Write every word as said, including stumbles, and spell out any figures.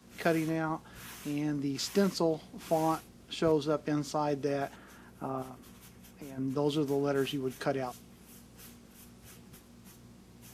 cutting out, and the stencil font shows up inside that, uh, and those are the letters you would cut out.